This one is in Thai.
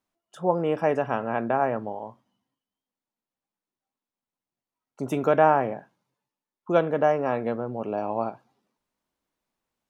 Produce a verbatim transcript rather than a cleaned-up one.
ช่วงนี้ใครจะหางานได้อะหมอ จริง ๆ ก็ได้อะ เพื่อนก็ได้งานกันไปหมดแล้วอะ